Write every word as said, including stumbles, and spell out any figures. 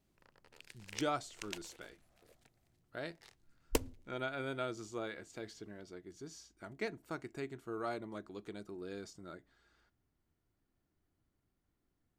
just for the spay, right? And, I, and then I was just like, I was texting her. I was like, "Is this? I'm getting fucking taken for a ride." I'm like looking at the list and like,